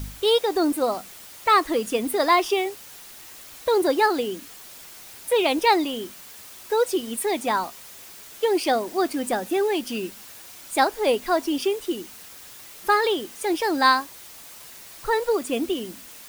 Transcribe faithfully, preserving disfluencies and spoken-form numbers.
第一个动作，大腿前侧拉伸。动作要领：自然站立，勾起一侧脚，用手握住脚尖位置，小腿靠近身体，发力向上拉，髋部前顶，